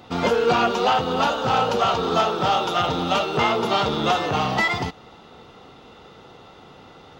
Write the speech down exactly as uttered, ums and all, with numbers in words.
La la la la la la la la la la la la.